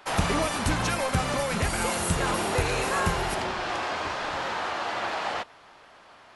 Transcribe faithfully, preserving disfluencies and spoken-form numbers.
He wasn't too gentle about throwing him out.